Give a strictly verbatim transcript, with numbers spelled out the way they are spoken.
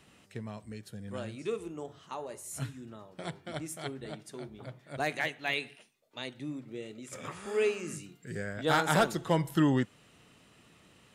came out May twenty-ninth. Bro, you don't even know how I see you now, bro. This story that you told me. Like, I like my dude, man. It's crazy. Yeah, I, I had to come through with